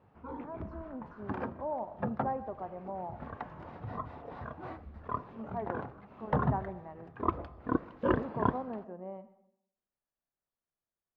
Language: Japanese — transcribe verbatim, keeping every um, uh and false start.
さんじゅうにちをにかいとかでも、もう最後こういうダメになる。よくわかんないですよね。